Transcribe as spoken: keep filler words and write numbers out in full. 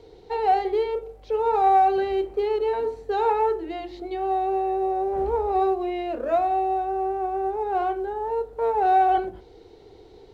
Пчелы терясат вишневый ран.